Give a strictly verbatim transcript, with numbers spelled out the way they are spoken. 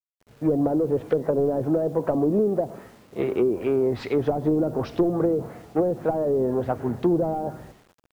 Mi hermano es experta en una, es una época muy linda, eh, eh, es, eso ha sido una costumbre nuestra, de nuestra cultura.